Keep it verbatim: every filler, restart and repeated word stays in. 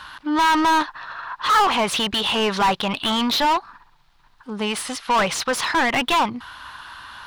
Mama, how has he behaved like an angel?" Lisa's voice was heard again.